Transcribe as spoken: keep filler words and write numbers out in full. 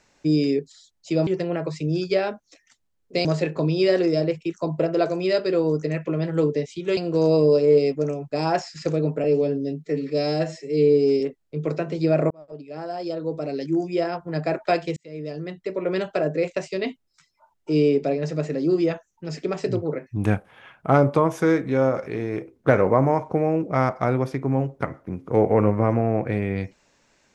Y si vamos, yo tengo una cocinilla, tengo que hacer comida, lo ideal es que ir comprando la comida, pero tener por lo menos los utensilios. Tengo, eh, bueno, gas, se puede comprar igualmente el gas. Eh, lo importante es llevar ropa abrigada y algo para la lluvia, una carpa que sea idealmente por lo menos para tres estaciones, eh, para que no se pase la lluvia. No sé qué más se te Mm, ocurre. Ya. Ah, entonces ya, eh, claro, vamos como un- a, a algo así como un camping, o, o nos vamos, eh,